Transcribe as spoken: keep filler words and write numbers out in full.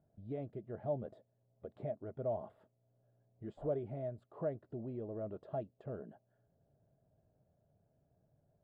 yank at your helmet, but can't rip it off. Your sweaty hands crank the wheel around a tight turn.